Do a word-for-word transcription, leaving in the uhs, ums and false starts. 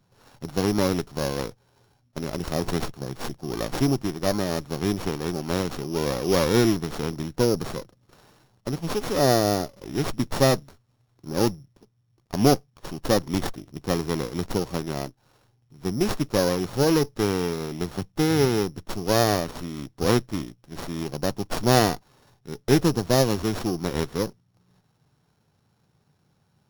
הדברים האלה כבר, אני, אני חייב חושב שכבר הפסיקו להרשים אותי, וגם הדברים שאלוהים אומר שהוא הוא האל ושאין בלתו בסוד. אני חושב שיש בי צד מאוד עמוק, שהוא צד מיסטי, נקרא לזה לצורך העניין. ומיסטיקה, היכולת אה, לבטא בצורה שהיא פואטית ושהיא רבת עוצמה, אה, את הדבר הזה שהוא מעבר.